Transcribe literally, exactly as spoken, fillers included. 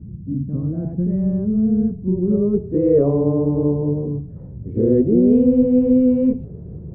Quittant la terre pour l'océan, je dis